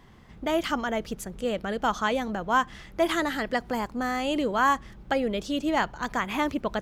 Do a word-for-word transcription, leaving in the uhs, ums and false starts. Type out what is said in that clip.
ได้ทำอะไรผิดสังเกตมาหรือเปล่าคะอย่างแบบว่าได้ทานอาหารแปลกๆไหมหรือว่าไปอยู่ในที่ที่แบบอากาศแห้งผิดปก